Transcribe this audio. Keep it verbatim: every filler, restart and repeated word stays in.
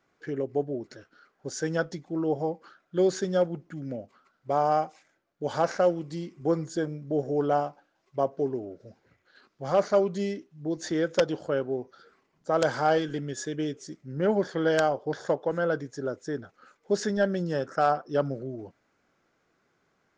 bophelo bo botle, ho senya tikoloho le ho senya botumo ba bohahlaudi bo ntseng bo hola ba poloho. Bohahlaudi bo tshehetsa dikgwebo tsa lehae le mesebetsi, mme ho hloleha ho hlokomela ditsela tsena ho senya menyetla ya moruo.